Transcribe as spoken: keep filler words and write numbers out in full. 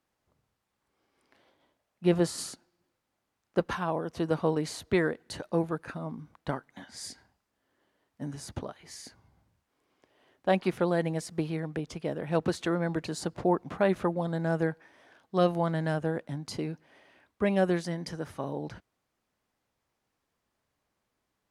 Give us the power through the Holy Spirit to overcome darkness in this place. Thank you for letting us be here and be together. Help us to remember to support and pray for one another, love one another, and to bring others into the fold.